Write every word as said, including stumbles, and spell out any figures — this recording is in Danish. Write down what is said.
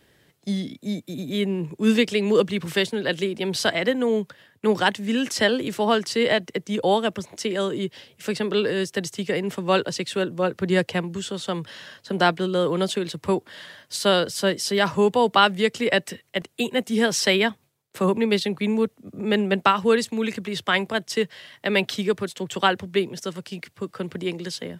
i, i, i en udvikling mod at blive professionel atlet, jamen så er det nogle, nogle ret vilde tal i forhold til, at, at de er overrepræsenteret i, i for eksempel øh, statistikker inden for vold og seksuel vold på de her campuser, som, som der er blevet lavet undersøgelser på. Så, så, så jeg håber jo bare virkelig, at, at en af de her sager, forhåbentlig Mason Greenwood, men, men bare hurtigst muligt kan blive sprængbræt til, at man kigger på et strukturelt problem, i stedet for at kigge på, kun på de enkelte sager.